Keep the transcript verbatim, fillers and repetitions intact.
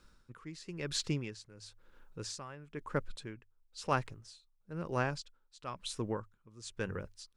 Increasing abstemiousness, the sign of decrepitude, slackens, and at last stops the work of the spinnerets.